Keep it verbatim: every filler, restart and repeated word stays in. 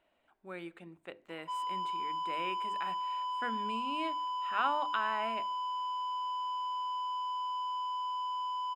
where you can fit this into your day. Because I, for me, how I